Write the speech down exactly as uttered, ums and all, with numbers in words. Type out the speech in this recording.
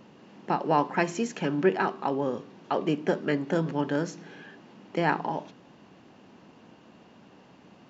But while crises can break up our outdated mental models they are all